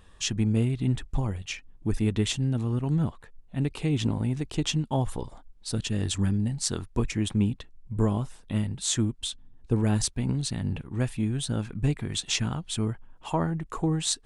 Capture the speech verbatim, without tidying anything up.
should be made into porridge with the addition of a little milk and occasionally the kitchen offal, such as remnants of butcher's meat, broth, and soups, the raspings and refuse of bakers' shops, or hard, coarse